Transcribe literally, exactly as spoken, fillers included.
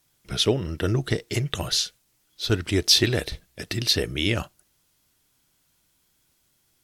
Personen, der nu kan ændres, så det bliver tilladt at deltage mere.